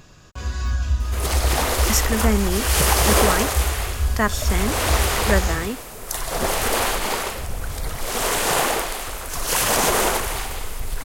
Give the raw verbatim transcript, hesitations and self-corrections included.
ysgrifennu y gwaith, darllen, ryddau,